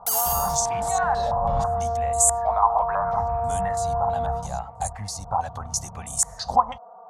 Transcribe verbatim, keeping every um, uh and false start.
Spécial. Big Less. On a un problème. Menacé par la mafia. Accusé par la police des polices. Je croyais...